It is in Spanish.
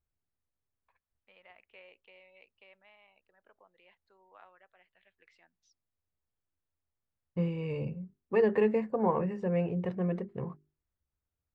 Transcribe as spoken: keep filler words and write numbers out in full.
Mira, ¿qué, qué, qué me, qué me propondrías tú ahora para estas reflexiones? Eh, bueno, creo que es como a veces también internamente tenemos